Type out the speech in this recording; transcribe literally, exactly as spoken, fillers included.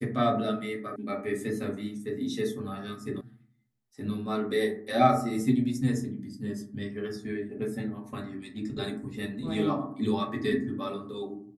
c'est pas à blâmer. Mbappé fait sa vie, fait, il cherche son argent, c'est normal. C'est normal. Ben, là, c'est c'est du business, c'est du business. Mais je reste, je reste un grand fan. Je me dis que l'année prochaine, il y Ouais. aura, il aura peut-être le ballon d'or.